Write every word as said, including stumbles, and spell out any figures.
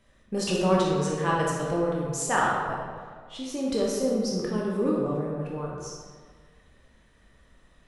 Mister Thornton was in habits of authority himself, but she seemed to assume some kind of rule over him at once.